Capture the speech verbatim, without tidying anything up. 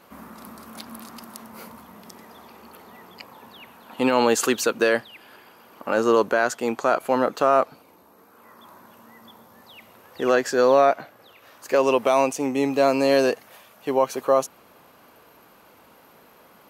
He normally sleeps up there on his little basking platform up top. He likes it a lot. It's got a little balancing beam down there that he walks across.